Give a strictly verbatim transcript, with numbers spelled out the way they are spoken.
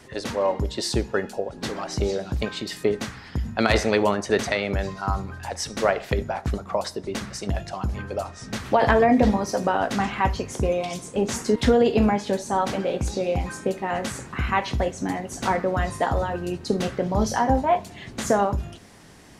as well, which is super important to us here, and I think she's fit amazingly well into the team and um, had some great feedback from across the business in her time here with us. What I learned the most about my Hatch experience is to truly immerse yourself in the experience, because Hatch placements are the ones that allow you to make the most out of it. So